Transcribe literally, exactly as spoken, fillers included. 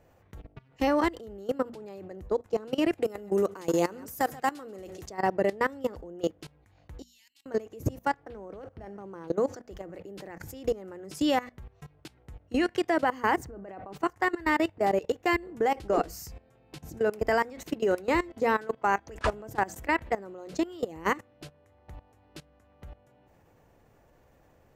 Hewan ini mempunyai bentuk yang mirip dengan bulu ayam serta memiliki cara berenang yang unik. Ia memiliki sifat penurut dan pemalu ketika berinteraksi dengan manusia. Yuk kita bahas beberapa fakta menarik dari ikan black ghost. Sebelum kita lanjut videonya, jangan lupa klik tombol subscribe dan tombol loncengnya ya.